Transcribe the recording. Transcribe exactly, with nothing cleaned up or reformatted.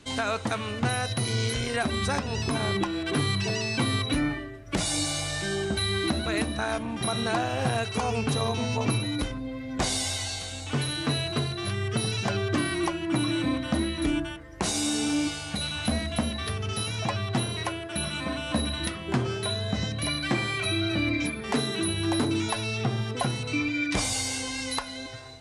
เราทำหน้าที่รับสร้างความไปตามปัญหาของจอมพล